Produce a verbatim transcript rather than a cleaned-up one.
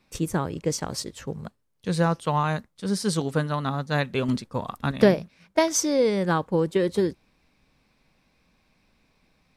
提早一个小时出门，就是要抓就是四十五分钟然后再利用几口啊。对，但是老婆就就